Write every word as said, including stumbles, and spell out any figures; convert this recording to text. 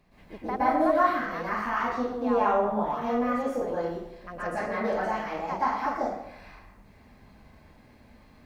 อีกแป๊บนึงก็หายนะคะอาทิตย์เดียวหมอให้มากที่สุดเลยหลังจากนั้นเดี๋ยวก็จะหายแล้วแต่ถ้าเกิด